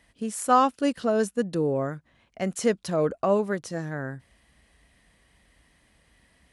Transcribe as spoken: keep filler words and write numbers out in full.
He softly closed the door and tiptoed over to her.